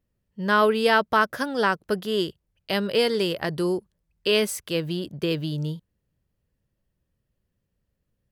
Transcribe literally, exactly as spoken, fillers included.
ꯅꯥꯎꯔꯤꯌꯥ ꯄꯥꯈꯪ ꯂꯥꯛꯄꯒꯤ M L A ꯑꯗꯨ ꯑꯦꯁ ꯀꯦꯕꯤ ꯗꯦꯕꯤꯅꯤ꯫